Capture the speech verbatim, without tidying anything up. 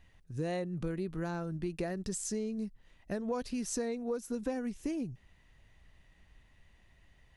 Then Birdie Brown began to sing, and what he sang was the very thing.